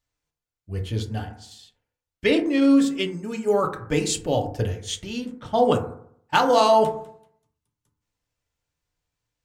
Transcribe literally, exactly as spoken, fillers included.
which is nice. Big news in New York baseball today. Steve Cohen. Hello.